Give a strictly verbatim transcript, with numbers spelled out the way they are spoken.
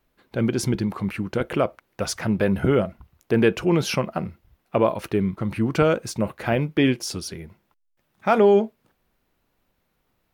damit es mit dem Computer klappt. Das kann Ben hören, denn der Ton ist schon an, aber auf dem Computer ist noch kein Bild zu sehen. Hallo!